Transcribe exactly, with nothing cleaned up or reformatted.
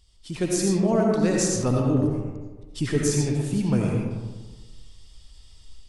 He had seen more and less than a woman. He had seen a female.